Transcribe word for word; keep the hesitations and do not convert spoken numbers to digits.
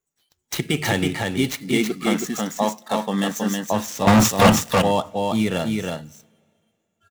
Typically, each gig consists of performances of songs or eras.